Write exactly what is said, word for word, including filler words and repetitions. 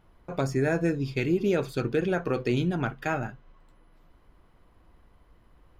capacidad de digerir y absorber la proteína marcada.